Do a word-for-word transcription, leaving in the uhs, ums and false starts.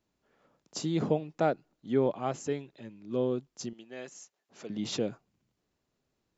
Chee Hong Tat Yeo Ah Seng and Low Jimenez Felicia